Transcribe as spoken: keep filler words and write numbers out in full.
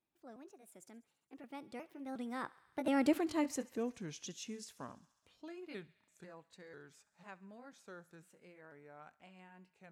flow into the system and prevent dirt from building up. But there are different types of filters to choose from. Pleated filters have more surface area and can